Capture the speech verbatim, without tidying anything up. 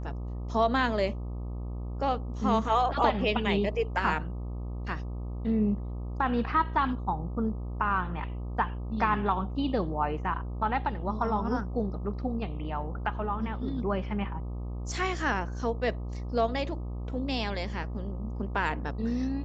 แบบท้อมากเลย ก็พอเขาออกเพลงใหม่ก็ติดตามค่ะ อืมปามีภาพจำของคุณปางเนี่ยจากการร้องที่ The Voice อะตอนแรกปานึกว่าเขาร้องลูกกรุงกับลูกทุ่งอย่างเดียวแต่เขาร้องแนวอื่นด้วยใช่ไหมคะใช่ค่ะเขาแบบร้องได้ทุกทุกแนวเลยค่ะ คุณคุณป่านแบบ